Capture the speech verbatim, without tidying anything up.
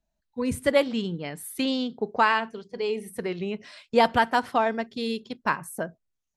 Com estrelinhas, cinco, quatro, três estrelinhas, e a plataforma que, que passa.